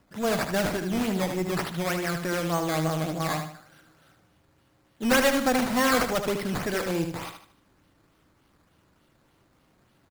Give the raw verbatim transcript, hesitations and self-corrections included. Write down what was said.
Cliff doesn't mean that you're just going out there la la la la la. Not everybody has what they consider a